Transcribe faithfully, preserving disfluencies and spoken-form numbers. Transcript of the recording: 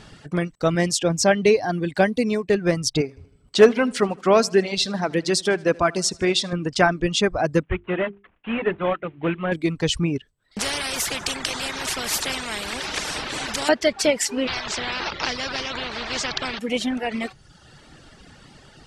commenced on Sunday and will continue till Wednesday. Children from across the nation have registered their participation in the championship at the picturesque ski resort of Gulmarg in Kashmir. Ice skating के लिए मैं first time I हूँ. बहुत अच्छा experience रहा, अलग अलग लोगों के साथ कंपटीशन करने.